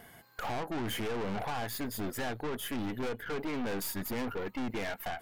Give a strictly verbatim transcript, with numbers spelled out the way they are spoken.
考古学文化是指在过去一个特定的时间和地点反